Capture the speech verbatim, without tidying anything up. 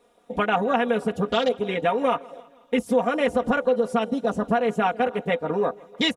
पड़ा हुआ है, मैं उसे छुटाने के लिए जाऊंगा। इस सुहाने सफर को जो शादी का सफर है इसे आकर के तय करूंगा।